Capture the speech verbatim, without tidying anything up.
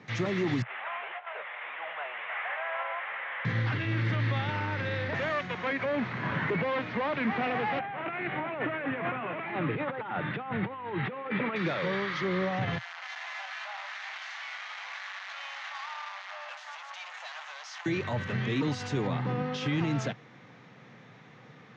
Australia was... I need somebody. There are the Beatles. The Boys Rod in front of us. Australia, fellas. And here they are, John Paul, George Ringo. Close your eyes. The fiftieth anniversary of the Beatles tour. Tune in to